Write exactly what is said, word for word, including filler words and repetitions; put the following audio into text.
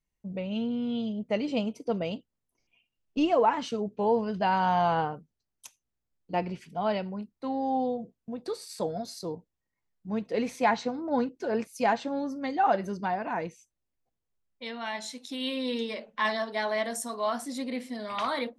bem inteligente também. E eu acho o povo da, da Grifinória muito, muito sonso. Muito, eles se acham muito, eles se acham os melhores, os maiorais. Eu acho que a galera só gosta de Grifinória